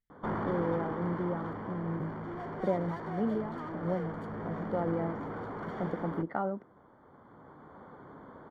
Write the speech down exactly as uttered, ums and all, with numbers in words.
eh, algún día mm, crear una familia, pero bueno, eso todavía es bastante complicado.